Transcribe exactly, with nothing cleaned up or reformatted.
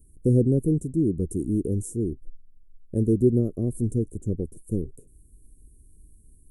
They had nothing to do but to eat and sleep, and they did not often take the trouble to think.